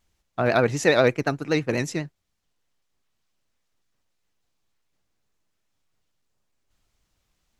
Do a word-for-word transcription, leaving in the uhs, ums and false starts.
A ver, a ver si se, a ver qué tanto es la diferencia.